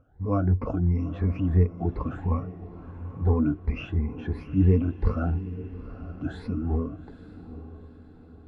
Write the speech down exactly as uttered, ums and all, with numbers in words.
Moi le premier, je vivais autrefois dans le péché, je suivais le train de ce monde.